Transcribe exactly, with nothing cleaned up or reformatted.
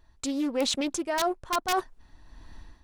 Do you wish me to go, Papa?